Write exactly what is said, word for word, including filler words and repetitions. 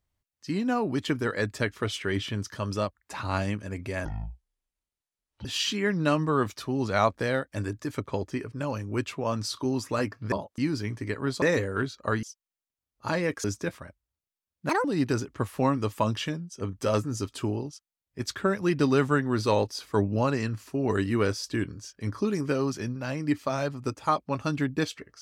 Do you know which of their EdTech frustrations comes up time and again? The sheer number of tools out there and the difficulty of knowing which ones schools like them are using to get results. Theirs are I X is different. Not only does it perform the functions of dozens of tools, it's currently delivering results for one in four U S students, including those in ninety-five of the top one hundred districts.